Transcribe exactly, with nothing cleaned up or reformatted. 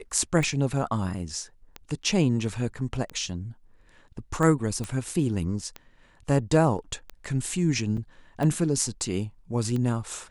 expression of her eyes, the change of her complexion, the progress of her feelings, their doubt, confusion, and felicity was enough.